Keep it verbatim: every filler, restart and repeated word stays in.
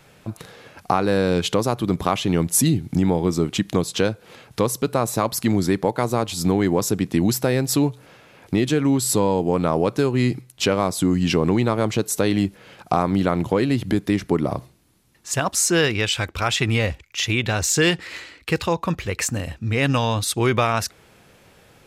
Ale što za tutym prašenjom ci, nimo ryzy wčipnosće, to spyta Serbski muzej pokazać z nowej osobitej ustajencu. Niedzielu so wona otewri, wczera su hižo nowinarjam przedstawili, a Milan Grojlich by tež podla. Serbscy je však prašenje čeda sy, ketro kompleksne, meno, svojba,